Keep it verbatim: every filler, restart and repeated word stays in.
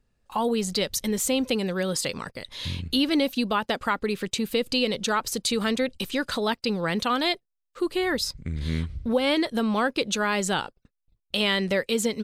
always dips. And the same thing in the real estate market. Mm. Even if you bought that property for two hundred fifty dollars and it drops to two hundred dollars, if you're collecting rent on it, who cares? Mm-hmm. When the market dries up and there isn't